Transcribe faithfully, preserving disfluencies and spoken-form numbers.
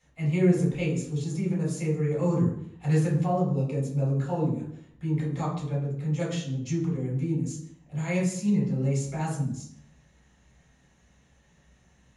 And here is a paste, which is even of savoury odour, and is infallible against melancholia, being concocted under the conjunction of Jupiter and Venus, and I have seen it allay spasms.